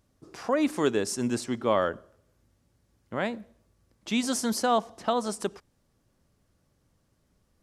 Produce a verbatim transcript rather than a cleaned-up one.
Pray for this in this regard, right? Jesus himself tells us to pray.